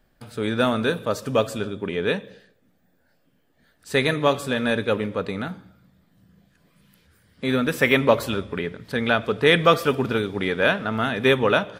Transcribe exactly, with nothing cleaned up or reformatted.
So இதுதான் வந்து first பாக்ஸில் இருக்கக்கூடியது. செகண்ட் பாக்ஸில் என்ன இருக்குது அப்படின்னு பார்த்தீங்கன்னா இது வந்து செகண்ட் பாக்ஸில் இருக்கக்கூடியது. சரிங்களா? இப்போ தேர்ட் பாக்ஸில் கொடுத்துருக்கக்கூடியதை நம்ம இதே போல்